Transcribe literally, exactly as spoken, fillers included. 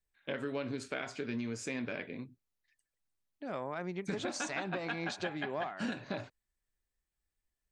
Everyone who's faster than you is sandbagging. No, I mean, there's no sandbagging H W R.